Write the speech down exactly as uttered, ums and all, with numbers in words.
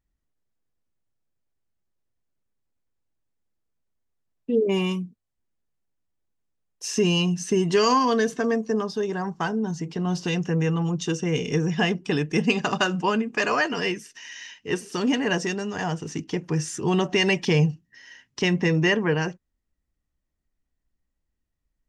Sí, sí, sí, yo honestamente no soy gran fan, así que no estoy entendiendo mucho ese, ese hype que le tienen a Bad Bunny, pero bueno, es, es- son generaciones nuevas, así que pues uno tiene que, que entender, ¿verdad?